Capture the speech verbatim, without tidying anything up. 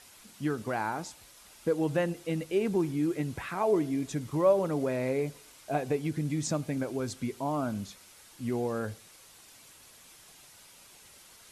your grasp that will then enable you, empower you to grow in a way uh, that you can do something that was beyond your